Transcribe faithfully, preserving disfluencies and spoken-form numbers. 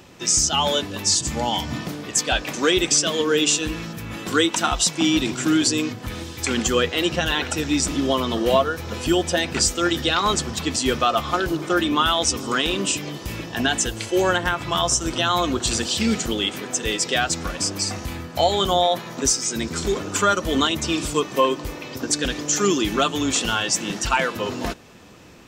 is solid and strong. It's got great acceleration, great top speed and cruising to enjoy any kind of activities that you want on the water. The fuel tank is thirty gallons, which gives you about one hundred thirty miles of range, and that's at four and a half miles to the gallon, which is a huge relief with today's gas prices. All in all, this is an inc incredible nineteen foot boat that's going to truly revolutionize the entire boat market.